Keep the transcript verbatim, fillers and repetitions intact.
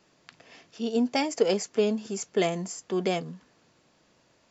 he intends to explain his plans to them